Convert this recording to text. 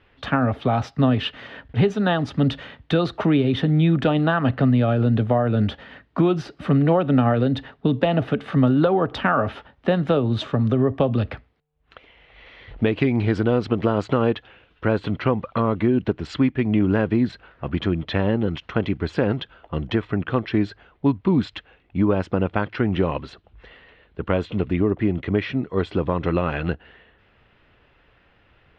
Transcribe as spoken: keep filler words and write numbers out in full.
tariff last night. But his announcement does create a new dynamic on the island of Ireland. Goods from Northern Ireland will benefit from a lower tariff than those from the Republic. Making his announcement last night, President Trump argued that the sweeping new levies of between ten and twenty percent on different countries will boost U S manufacturing jobs. The President of the European Commission, Ursula von der Leyen,